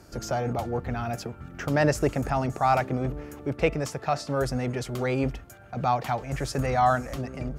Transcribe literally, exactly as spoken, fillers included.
It's excited about working on it. It's a tremendously compelling product, and we've, we've taken this to customers and they've just raved about how interested they are in, in, in